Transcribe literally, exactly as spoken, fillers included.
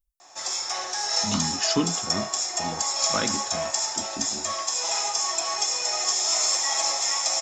Die Schunter verläuft zweigeteilt durch den Ort.